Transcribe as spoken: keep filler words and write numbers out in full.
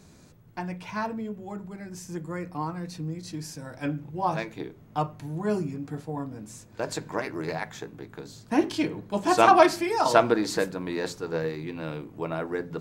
An Academy Award winner. This is a great honor to meet you, sir. And what Thank you. a brilliant performance. That's a great reaction because... Thank you. Well, that's some, how I feel. Somebody said to me yesterday, you know, when I read the